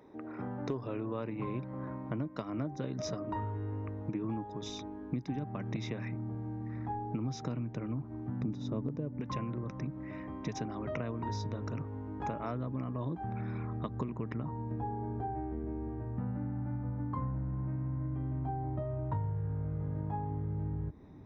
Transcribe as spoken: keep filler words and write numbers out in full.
तो हळूवार येईल आणि कानात जाईल सांग, भिवू नकोस, मी तुझ्या पाठीशी आहे. नमस्कार मित्रांनो, तुमचं स्वागत आहे आपल्या चॅनलवरती, ज्याचं नाव आहे ट्रॅव्हल विथ सुधाकर. तर आज आपण आलो आहोत अक्कलकोटला.